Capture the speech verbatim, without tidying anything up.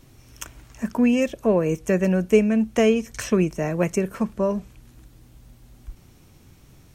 Y gwir oedd doedden nhw ddim yn deud clwyddau wedi'r cwbl.